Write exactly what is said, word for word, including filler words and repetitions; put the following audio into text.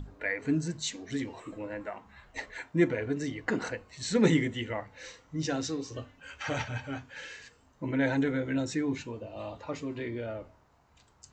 百分之九十九恨共产党，那百分之一更恨，是这么一个地方，你想是不是？我们来看这篇文章最后说的啊，他说这个